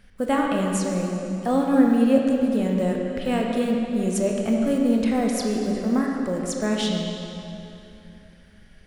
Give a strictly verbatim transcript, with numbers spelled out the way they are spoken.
Without answering, Eleanor immediately began the Peer Gynt music and played the entire suite with remarkable expression.